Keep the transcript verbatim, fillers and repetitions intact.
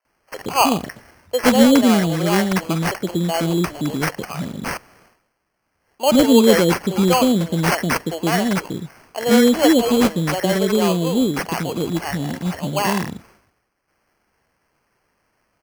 Oh, it's very annoying and reacting must have been fairly tedious at home. Modern wardrobes could move on from the sense of formality, and there are a few occasions where there really are rules about what you can and can't wear.